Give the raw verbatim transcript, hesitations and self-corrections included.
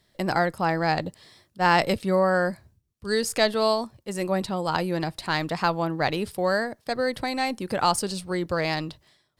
in the article I read that if your Brews schedule isn't going to allow you enough time to have one ready for February twenty-ninth, you could also just rebrand